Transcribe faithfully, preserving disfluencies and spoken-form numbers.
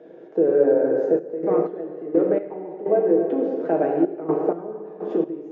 cet éventualité-là, bien, on doit de tous travailler ensemble sur des